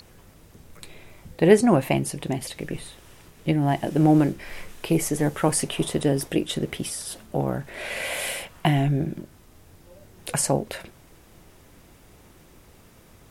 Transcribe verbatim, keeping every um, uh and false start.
There is no offence of domestic abuse. You know, like at the moment, cases are prosecuted as breach of the peace or um, assault.